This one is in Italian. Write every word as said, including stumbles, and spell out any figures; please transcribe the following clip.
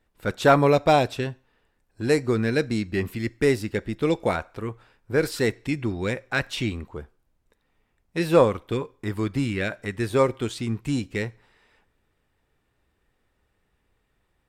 Facciamo la pace? Leggo nella Bibbia in Filippesi capitolo quattro, versetti due a cinque. Esorto Evodia ed esorto Sintiche